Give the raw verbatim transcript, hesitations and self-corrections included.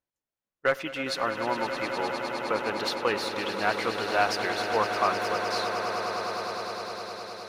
Refugees are normal people who have been displaced due to natural disasters or conflicts.